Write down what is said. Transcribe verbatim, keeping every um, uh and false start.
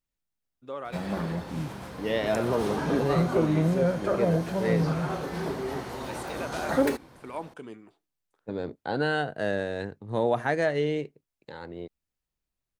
دور عليها حلوة. يا الله الله. أسئلة بقى في العمق منه. تمام. انا آه هو حاجة ايه يعني،